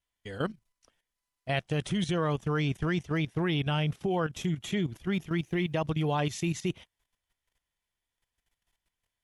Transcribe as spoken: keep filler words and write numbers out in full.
here at uh, two oh three, three three three, nine four two two, three three three W I C C.